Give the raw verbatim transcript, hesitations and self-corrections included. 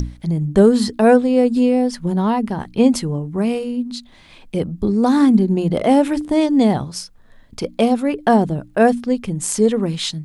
And in those earlier years, when I got into a rage, it blinded me to everything else, to every other earthly consideration.